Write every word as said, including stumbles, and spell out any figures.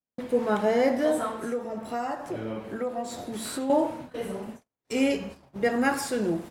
Pomarède, Laurent Prat, Laurence Rousseau et Bernard Senot.